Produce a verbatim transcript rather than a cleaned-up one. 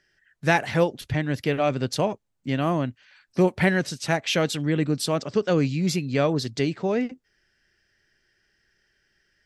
that helped Penrith get over the top, you know, and thought Penrith's attack showed some really good signs. I thought they were using Yeo as a decoy.